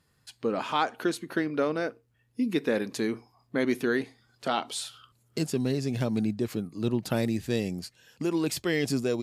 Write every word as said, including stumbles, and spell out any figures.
But a hot Krispy Kreme donut, you can get that in two, maybe three tops. It's amazing how many different little tiny things, little experiences that we